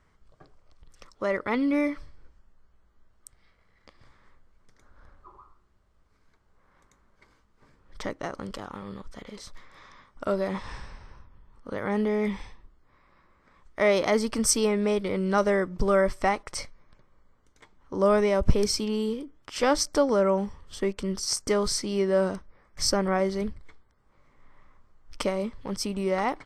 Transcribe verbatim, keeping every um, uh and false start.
Let it render. Check that link out. I don't know what that is. Okay. Let it render. Alright, as you can see, I made another blur effect. Lower the opacity just a little so you can still see the sun rising. Okay, once you do that,